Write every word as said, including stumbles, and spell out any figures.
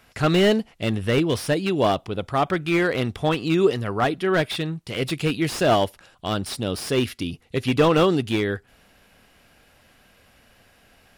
Come in and they will set you up with the proper gear and point you in the right direction to educate yourself on snow safety. If you don't own the gear,